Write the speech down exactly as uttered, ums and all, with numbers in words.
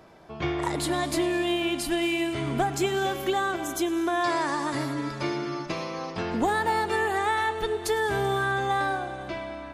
I tried to reach for you, but you have closed your mind. Whatever